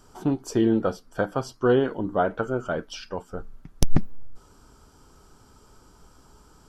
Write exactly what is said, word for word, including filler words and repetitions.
Dazu zählen das Pfefferspray und weitere Reizstoffe.